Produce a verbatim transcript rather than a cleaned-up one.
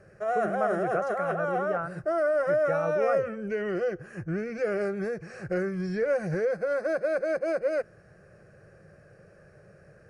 พรุ่งนี้มาหยุดราชการนะรู้หรือยังหยุดยาวด้วย